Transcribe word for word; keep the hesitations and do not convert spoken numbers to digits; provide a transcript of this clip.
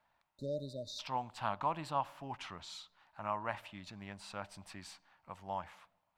God is our strong tower. God is our fortress and our refuge in the uncertainties of life.